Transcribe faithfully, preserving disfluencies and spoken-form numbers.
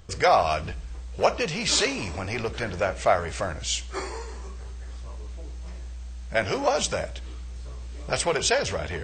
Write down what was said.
God, what did he see when he looked into that fiery furnace? And who was that? That's what it says right here.